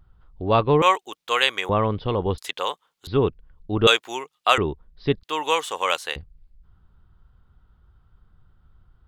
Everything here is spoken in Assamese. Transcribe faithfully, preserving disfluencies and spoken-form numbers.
ৱাগড়ৰ উত্তৰে মেৱাৰ অঞ্চল অৱস্থিত, য'ত উদয়পুৰ আৰু চিত্তোৰগড় চহৰ আছে।